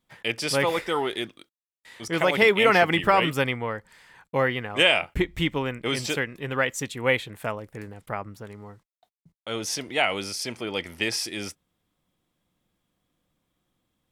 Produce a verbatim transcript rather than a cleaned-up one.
It just like, felt like there was. It, it was, it was like, like hey, we don't have any problems right? anymore, or you know, yeah, p- people in, in just, certain in the right situation felt like they didn't have problems anymore. It was sim- yeah, it was simply like this is